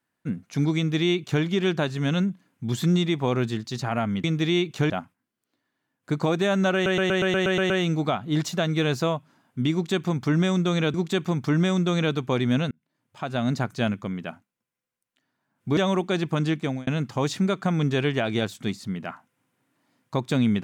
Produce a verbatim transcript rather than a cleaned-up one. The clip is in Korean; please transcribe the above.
중국인들이 결기를 다지면은 무슨 일이 벌어질지 잘 압니다. 중국인들이 결 그 거대한 나라의 인구가 일치 단결해서 미국 제품 불매 운동이라도 미국 제품 불매 운동이라도 벌이면은 파장은 작지 않을 겁니다. 무장으로까지 번질 경우에는 더 심각한 문제를 야기할 수도 있습니다. 걱정입니다.